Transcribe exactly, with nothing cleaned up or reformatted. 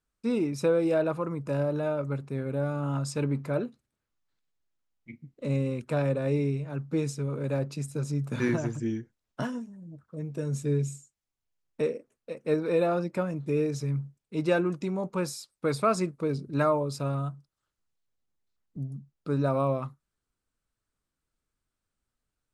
Sí, se veía la formita de la vértebra cervical eh, caer ahí al piso, era chistosito. Sí, sí, sí. Entonces, eh, eh, es- era básicamente ese. Y ya el último, pues, pues fácil, pues la osa, pues la baba.